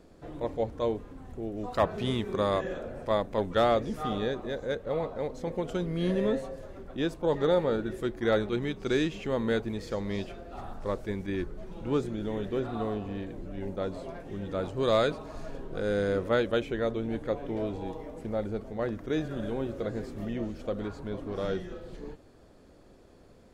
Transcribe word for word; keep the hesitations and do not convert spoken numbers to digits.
para cortar o, o, o capim para o gado, enfim, é, é, é uma, é uma, são condições mínimas. E esse programa ele foi criado em dois mil e três, tinha uma meta inicialmente para atender dois milhões, dois milhões de, de unidades, unidades rurais, é, vai, vai chegar em dois mil e quatorze finalizando com mais de três milhões e trezentos mil estabelecimentos rurais